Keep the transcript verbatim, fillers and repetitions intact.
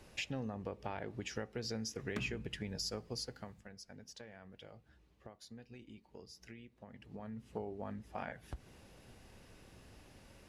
rational number pi which represents the ratio between a circle's circumference and its diameter approximately equals three point one four one five.